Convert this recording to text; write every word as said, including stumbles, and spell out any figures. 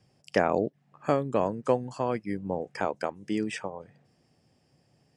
九香港公開羽毛球錦標賽